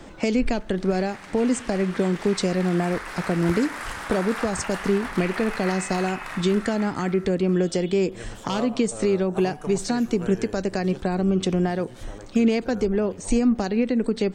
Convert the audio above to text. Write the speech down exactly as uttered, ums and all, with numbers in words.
Helicopter ద్వారా police parade గ్రౌండ్కు చేరనున్నారు. అక్కడ నుండి ప్రభుత్వ ఆసుపత్రి, మెడికల్ కళాశాల, జింకానా ఆడిటోరియంలో జరిగే ఆరోగ్యశ్రీ రోగుల విశ్రాంతి భృతి పథకాన్ని ప్రారంభించనున్నారు. ఈ నేపథ్యంలో సీఎం పర్యటనకు